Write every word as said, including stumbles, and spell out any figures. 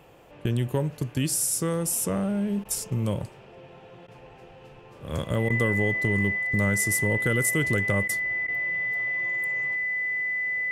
Can you come to this uh, side? No. Uh, I want our vote to look nice as well. Okay, let's do it like that.